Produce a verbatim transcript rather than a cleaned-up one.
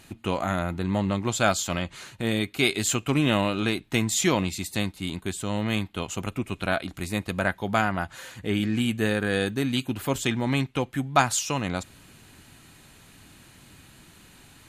Uh, del mondo anglosassone eh, che sottolineano le tensioni esistenti in questo momento, soprattutto tra il presidente Barack Obama e il leader eh, del Likud, forse il momento più basso nella